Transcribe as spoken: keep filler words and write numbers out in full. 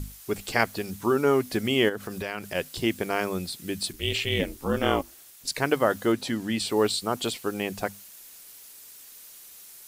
with Captain Bruno Demir from down at Cape and Islands Mitsubishi. And Bruno is kind of our go-to resource, not just for Nantucket